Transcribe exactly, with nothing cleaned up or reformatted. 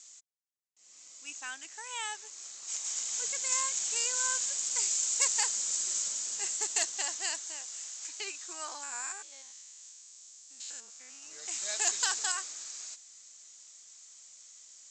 We found a crab. Look at that, Caleb. Pretty cool, huh? Yeah. So pretty.